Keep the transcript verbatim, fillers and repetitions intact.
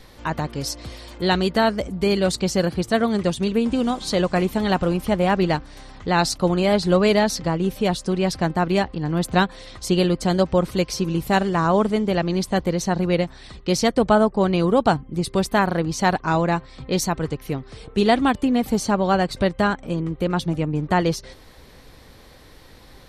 ataques. La mitad de los que se registraron en dos mil veintiuno se localizan en la provincia de Ávila. Las comunidades loberas, Galicia, Asturias, Cantabria y la nuestra siguen luchando por flexibilizar la orden de la ministra Teresa Ribera, que se ha topado con Europa, dispuesta a revisar ahora esa protección. Pilar Martínez es abogada experta en temas medioambientales.